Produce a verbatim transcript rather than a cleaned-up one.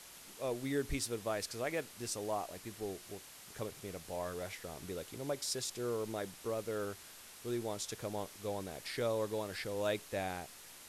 a weird piece of advice, because I get this a lot. Like, people will come up to me at a bar or restaurant and be like, you know, my sister or my brother really wants to come on, go on that show or go on a show like that.